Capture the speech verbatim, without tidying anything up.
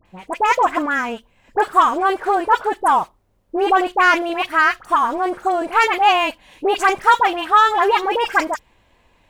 จะแก้ตัวทำไมจะขอเงินคืนก็คือจบมีบริการมีไหมคะขอเงินคืนแค่นั้นเองดิฉันเข้าไปในห้องแล้วยังไม่ได้ทัน